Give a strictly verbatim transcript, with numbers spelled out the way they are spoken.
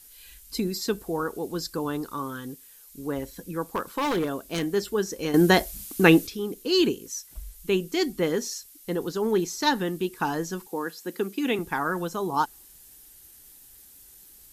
to support what was going on with your portfolio. And this was in the nineteen eighties. They did this, and it was only seven because, of course, the computing power was a lot